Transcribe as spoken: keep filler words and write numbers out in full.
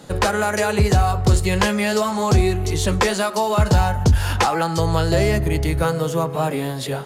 Aceptar la realidad, pues tiene miedo a morir y se empieza a cobardar, hablando mal de ella y criticando su apariencia.